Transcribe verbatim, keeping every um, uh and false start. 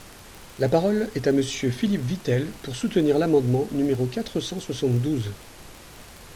La parole est à Monsieur Philippe Vitel, pour soutenir l'amendement numéro quatre cent soixante-douze.